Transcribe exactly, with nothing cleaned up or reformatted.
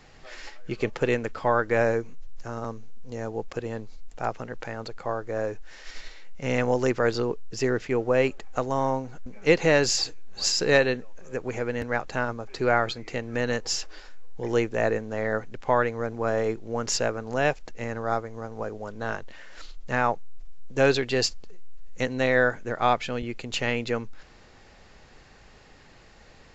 You can put in the cargo. Um, yeah, we'll put in five hundred pounds of cargo, and we'll leave our zero fuel weight along. It has said that we have an en route time of two hours and ten minutes. We'll leave that in there. Departing runway one seven left and arriving runway one nine. Now, those are just in there. They're optional. You can change them.